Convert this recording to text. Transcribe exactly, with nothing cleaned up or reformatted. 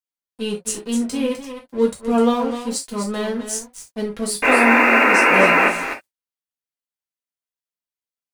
It indeed would prolong his torments and postpone his death.